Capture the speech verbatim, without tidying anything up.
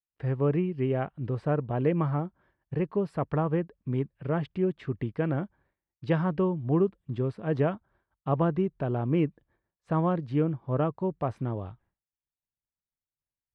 ᱯᱷᱮᱵᱨᱩᱣᱟᱨᱤ ᱨᱮᱭᱟᱜ ᱫᱚᱥᱟᱨ ᱵᱟᱞᱮ ᱢᱟᱦᱟ ᱨᱮᱠᱚ ᱥᱟᱯᱲᱟᱣᱮᱫ ᱢᱤᱫ ᱨᱟᱥᱴᱨᱤᱭᱚ ᱪᱷᱩᱴᱤ ᱠᱟᱱᱟ, ᱡᱟᱦᱟᱸ ᱫᱚ ᱢᱩᱲᱩᱫ ᱡᱚᱥ ᱟᱡᱟᱜ ᱟᱵᱟᱫᱤ ᱛᱟᱞᱟ ᱢᱤᱫ ᱥᱟᱣᱟᱨ ᱡᱤᱭᱚᱱ ᱦᱚᱨᱟ ᱠᱚ ᱯᱟᱥᱱᱟᱣᱟ ᱾